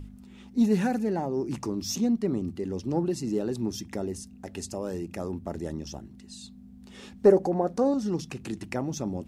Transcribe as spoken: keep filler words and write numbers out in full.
y dejar de lado y conscientemente los nobles ideales musicales a que estaba dedicado un par de años antes. Pero como a todos los que criticamos a Mozart,